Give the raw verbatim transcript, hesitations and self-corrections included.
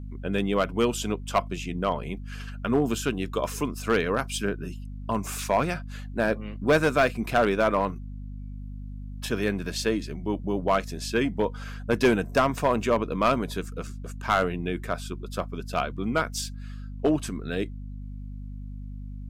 and then you had Wilson up top as your nine, and all of a sudden you've got a front three who are absolutely on fire. Now, mm. whether they can carry that on to the end of the season, we'll, we'll wait and see, but they're doing a damn fine job at the moment of, of, of powering Newcastle up the top of the table, and that's ultimately